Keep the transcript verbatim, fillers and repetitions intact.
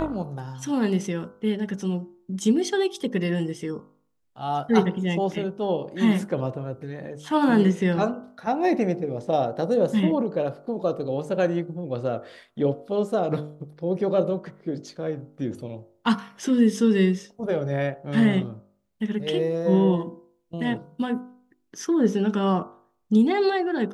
いもんな。そうなんですよ。で、なんかその、事務所で来てくれるんですよ。あ、一人だけあ、じゃなくそうするて。と、いはい。くつかまとめてね、そうなんでで、すよ。かん、考えてみてばさ、例えばはい。ソウルから福岡とか大阪に行く方がさ、よっぽどさ、あの、東京からどっか行くより近いっていう、その、あ、そうです、そうです。そうだよね。うはい。ん。だからへ結え、構、ね、うん。まあ、そうですね。なんか、にねんまえぐらい